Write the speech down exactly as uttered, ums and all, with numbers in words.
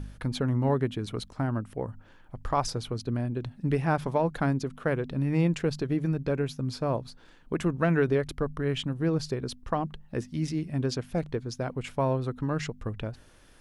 concerning mortgages was clamored for. A process was demanded in behalf of all kinds of credit and in the interest of even the debtors themselves, which would render the expropriation of real estate as prompt, as easy, and as effective as that which follows a commercial protest.